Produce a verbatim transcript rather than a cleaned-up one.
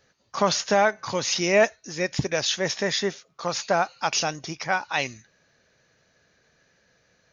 Costa Crociere setzte das Schwesterschiff Costa Atlantica ein.